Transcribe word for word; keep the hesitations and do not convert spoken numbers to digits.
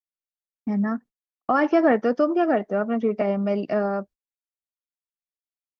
है ना। और क्या करते हो तुम, क्या करते हो अपने फ्री टाइम में? अ,